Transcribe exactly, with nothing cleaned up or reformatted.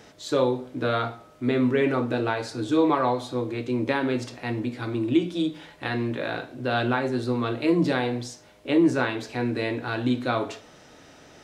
So the membrane of the lysosome are also getting damaged and becoming leaky, and uh, the lysosomal enzymes enzymes can then uh, leak out